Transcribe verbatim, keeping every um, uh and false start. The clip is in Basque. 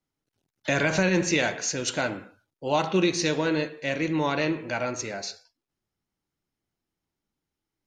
Erreferentziak zeuzkan, oharturik zegoen erritmoaren garrantziaz.